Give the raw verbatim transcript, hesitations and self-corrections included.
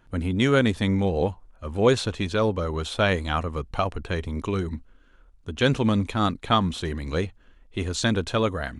When he knew anything more, a voice at his elbow was saying out of a palpitating gloom, "The gentleman can't come, seemingly. He has sent a telegram."